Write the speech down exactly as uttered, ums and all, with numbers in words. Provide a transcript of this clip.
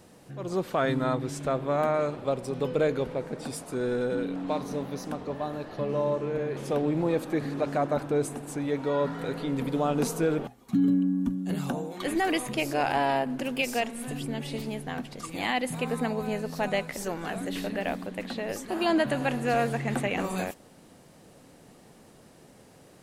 Bardzo fajna wystawa, bardzo dobrego plakacisty, bardzo wysmakowane kolory. Co ujmuje w tych plakatach, to jest jego taki indywidualny styl. Znam Ryskiego, a drugiego artysty przynajmniej przecież nie znałam wcześniej. A Ryskiego znam głównie z układek Zooma z zeszłego roku, także wygląda to bardzo zachęcająco.